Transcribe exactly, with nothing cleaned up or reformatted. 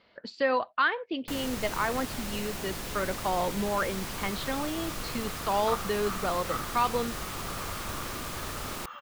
So I'm thinking that I want to use this protocol more intentionally to solve those relevant problems